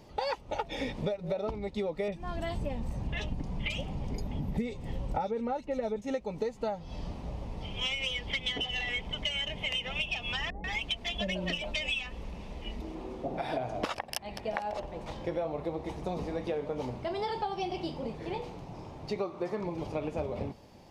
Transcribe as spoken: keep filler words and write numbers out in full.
Perdón, me equivoqué. No, gracias. ¿Sí? Sí, a ver, márquele, a ver si le contesta. Muy bien, señor, le agradezco que haya recibido mi llamada y que tenga un excelente día. Aquí queda perfecto. ¿Qué pedo, amor? ¿Qué, qué, ¿Qué estamos haciendo aquí? A ver, cuéntame. Caminar todo bien de aquí, Curi, ¿quieres? Chicos, déjenme mostrarles algo.